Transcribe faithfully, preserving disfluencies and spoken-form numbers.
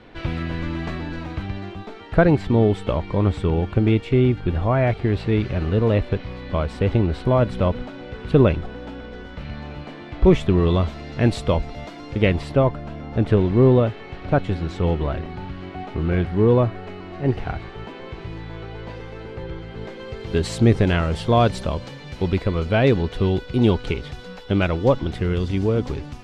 Cutting small stock on a saw can be achieved with high accuracy and little effort by setting the slide stop to length. Push the ruler and stop against stock until the ruler touches the saw blade. Remove the ruler and cut. The Smith and Arrow slide stop will become a valuable tool in your kit, no matter what materials you work with.